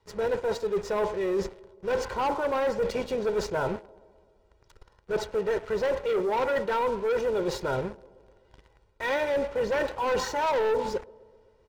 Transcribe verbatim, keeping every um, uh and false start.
It's manifested itself is, let's compromise the teachings of Islam, let's pre- present a watered down version of Islam, and present ourselves